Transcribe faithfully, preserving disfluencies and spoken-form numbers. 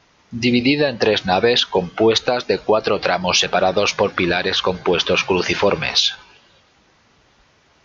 Dividida en tres naves compuestas de cuatro tramos separados por pilares compuestos cruciformes.